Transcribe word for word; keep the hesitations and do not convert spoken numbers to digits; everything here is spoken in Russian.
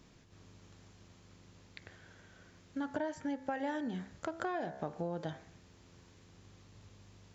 на красной поляне какая погода